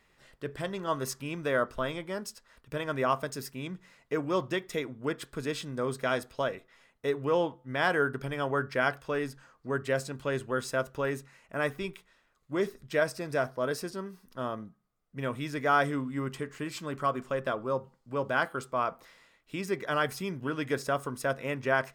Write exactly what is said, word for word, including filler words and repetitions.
depending on the scheme they are playing against, depending on the offensive scheme, it will dictate which position those guys play. It will matter depending on where Jack plays, where Justin plays, where Seth plays. And I think with Justin's athleticism, um, you know, he's a guy who you would t- traditionally probably play at that will will backer spot. He's a, and I've seen really good stuff from Seth and Jack